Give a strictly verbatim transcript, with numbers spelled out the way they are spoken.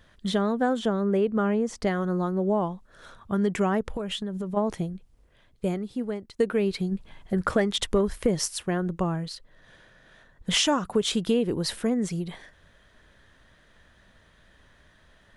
Jean Valjean laid Marius down along the wall, on the dry portion of the vaulting. Then he went to the grating and clenched both fists round the bars. The shock which he gave it was frenzied.